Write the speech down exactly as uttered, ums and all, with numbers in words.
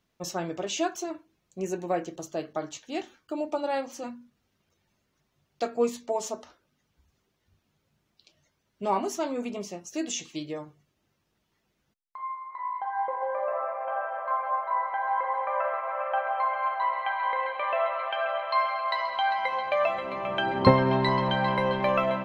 с вами прощаться. Не забывайте поставить пальчик вверх, кому понравился такой способ. Ну а мы с вами увидимся в следующих видео.